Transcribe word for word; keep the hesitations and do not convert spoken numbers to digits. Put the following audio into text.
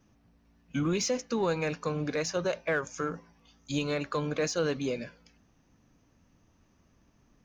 Luisa estuvo en el Congreso de Erfurt y en el Congreso de Viena.